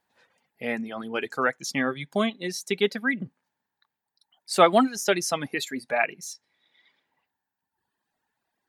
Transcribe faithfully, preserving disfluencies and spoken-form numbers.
And the only way to correct this narrow viewpoint is to get to reading. So I wanted to study some of history's baddies.